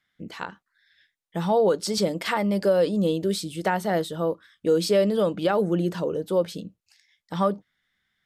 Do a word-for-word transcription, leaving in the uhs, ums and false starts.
他。然后我之前看那个一年一度喜剧大赛的时候，有一些那种比较无厘头的作品，然后